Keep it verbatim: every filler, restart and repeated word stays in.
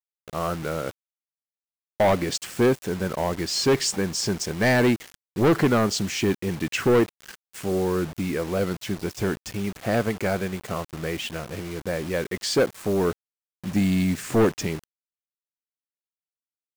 on uh, August fifth, and then August sixth in Cincinnati. Working on some shit in Detroit for the eleventh through the thirteenth. Haven't got any confirmation on any of that yet, except for the fourteenth.